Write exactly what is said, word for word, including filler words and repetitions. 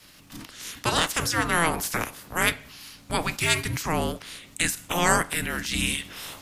But lots of times they're on their own stuff, right? What we can control is our energy,